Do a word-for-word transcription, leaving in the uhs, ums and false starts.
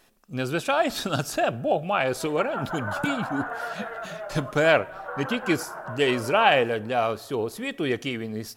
Незважаючи на це, Бог має суверенну дію тепер не тільки для Ізраїля, для всього світу, який він